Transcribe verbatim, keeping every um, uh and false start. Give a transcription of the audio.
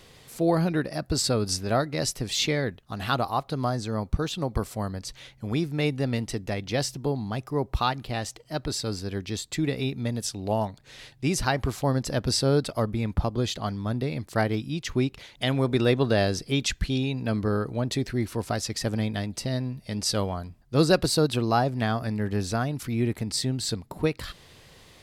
four hundred episodes that our guests have shared on how to optimize their own personal performance, and we've made them into digestible micro podcast episodes that are just two to eight minutes long. These high performance episodes are being published on Monday and Friday each week and will be labeled as H P number one, two, three, four, five, six, seven, eight, nine, ten, and so on. Those episodes are live now, and they're designed for you to consume some quick